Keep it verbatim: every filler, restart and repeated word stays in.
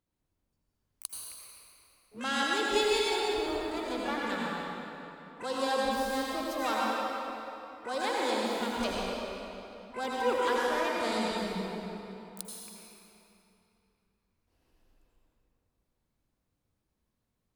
Maame bi ne ne ba nam. Wɔyɛ abusua ketewa. Wɔyɛ mmiɛnsa pɛ. Wɔaduru asɔredan bi mu.